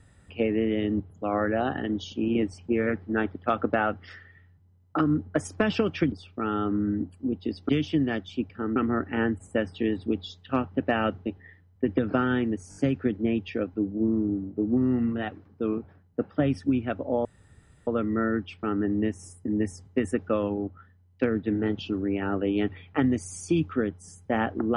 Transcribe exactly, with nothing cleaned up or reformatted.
located in Florida, and she is here tonight to talk about um, a special tradition from, which is a tradition that she comes from her ancestors, which talked about the, the divine, the sacred nature of the womb, the womb that the the place we have all, all emerged from in this in this physical third dimensional reality, and and the secrets that lie